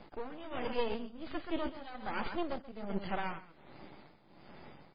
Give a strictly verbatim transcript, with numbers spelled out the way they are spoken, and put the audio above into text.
ಕೋಣೆ ಒಳಗೆ ಈ ಸತ್ತಿರೋ ತರ ವಾಸನೆ ಬರ್ತಿದೆ ಒಂಥರ.